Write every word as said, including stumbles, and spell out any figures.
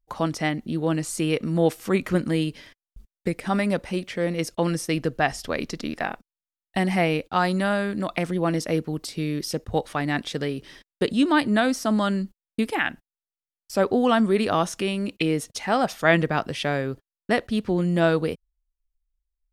content, you want to see it more frequently, becoming a patron is honestly the best way to do that. And hey, I know not everyone is able to support financially, but you might know someone who can. So all I'm really asking is tell a friend about the show. Let people know we're